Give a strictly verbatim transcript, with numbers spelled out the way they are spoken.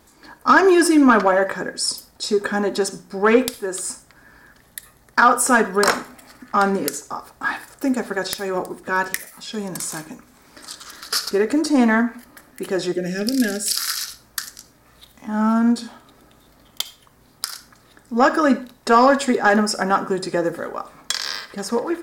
I'm using my wire cutters to kind of just break this outside rim on these off. I think I forgot to show you what we've got here. I'll show you in a second. Get a container because you're going to have a mess. And luckily, Dollar Tree items are not glued together very well. Because what we've